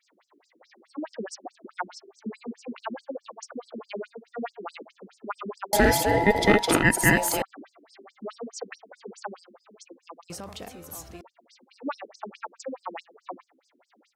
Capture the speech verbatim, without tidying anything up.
These objects.